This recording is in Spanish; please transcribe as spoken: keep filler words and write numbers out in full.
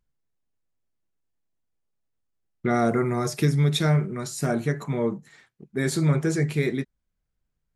Claro, no, es que es mucha nostalgia como de esos momentos en que